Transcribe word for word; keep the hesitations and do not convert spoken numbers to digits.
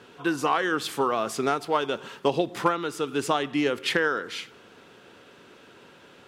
desires for us. And that's why the, the whole premise of this idea of cherish.